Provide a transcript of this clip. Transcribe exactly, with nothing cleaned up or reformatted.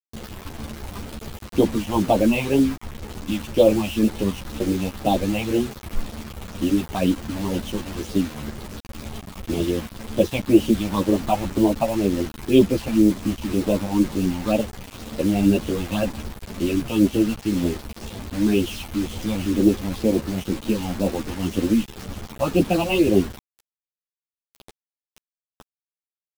Todos vão para a negra e ficaram a gente todos que também para a negra e meu pai não é de sobre assim. Mas eu pensei que não se encontrava para porque não para a negra. Eu pensei que não se encontrava onde um lugar, também na naturalidade, e então tudo assim, mas os senhores juntamente vão ser o que nós aqui, lá da volta do serviço, ou tem para a negra.